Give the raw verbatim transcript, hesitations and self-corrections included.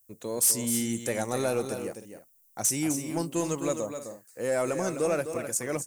si te ganas la lotería. Así, un montón de plata. Eh, hablemos en dólares porque sé que los